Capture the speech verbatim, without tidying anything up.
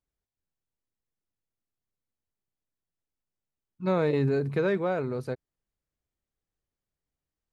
No, y de- quedó igual, o sea,